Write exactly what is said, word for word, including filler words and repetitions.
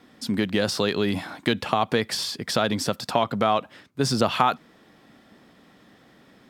some good guests lately, good topics, exciting stuff to talk about. This is a hot